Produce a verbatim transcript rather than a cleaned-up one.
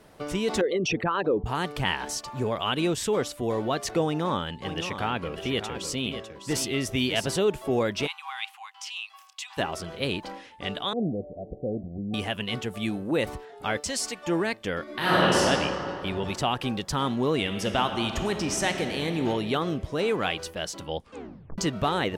Theater in Chicago podcast, your audio source for what's going on in the Chicago theater scene. This is the episode for January fourteenth, two thousand eight, and on this episode we have an interview with artistic director Alex Levy. He will be talking to Tom Williams about the twenty-second annual Young Playwrights Festival, presented by the